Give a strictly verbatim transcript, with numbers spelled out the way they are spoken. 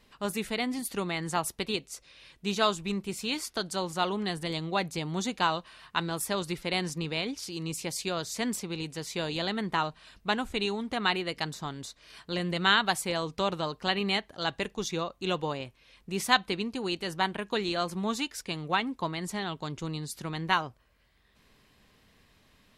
els diferents instruments als petits. Dijous vint-i-sis, tots els alumnes de llenguatge musical, amb els seus diferents nivells, iniciació, sensibilització i elemental, van oferir un temari de cançons. L'endemà va ser el torn del clarinet, la percussió i l'oboè. Dissabte vint-i-vuit es van recollir els músics que enguany comencen el conjunt instrumental.